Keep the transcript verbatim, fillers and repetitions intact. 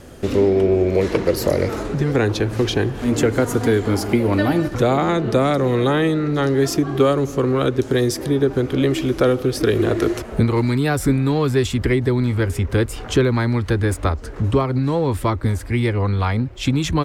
Pentru multe persoane. Din Vrancea, Focșani. Ai încercat să te înscrii online? Da, dar online am găsit doar un formular de preînscriere pentru limbi și literaturi străine, atât. În România sunt nouăzeci și trei de universități, cele mai multe de stat. Doar nouă fac înscriere online și nici măcar